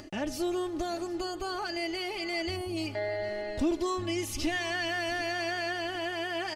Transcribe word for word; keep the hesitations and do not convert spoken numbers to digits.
Erzurum dağında da leley leley kurdum iskelet.